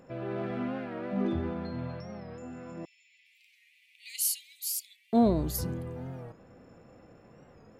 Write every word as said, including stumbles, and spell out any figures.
Leçon cent onze.